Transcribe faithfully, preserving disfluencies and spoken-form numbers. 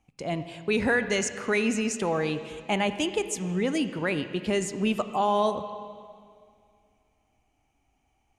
And we heard this crazy story, and I think it's really great because we've all